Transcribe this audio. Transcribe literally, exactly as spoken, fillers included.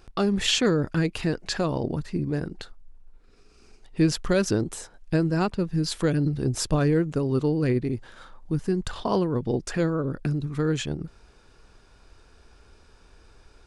I'm sure I can't tell what he meant. His presence and that of his friend inspired the little lady with intolerable terror and aversion.